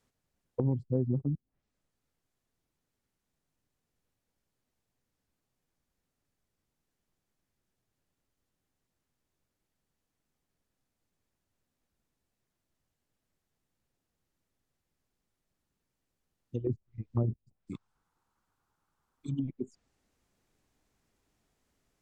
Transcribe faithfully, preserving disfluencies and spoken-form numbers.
اوفر سايز مثلا. ال اس